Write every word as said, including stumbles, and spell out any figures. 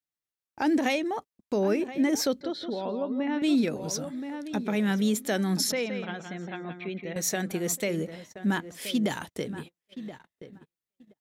Andremo poi nel sottosuolo meraviglioso. A prima vista non sembra, sembrano più interessanti le stelle, ma fidatevi.